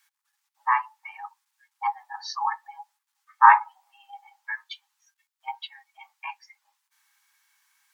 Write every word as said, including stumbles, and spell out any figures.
Night fell, and an assortment of fighting men and merchants entered and exited.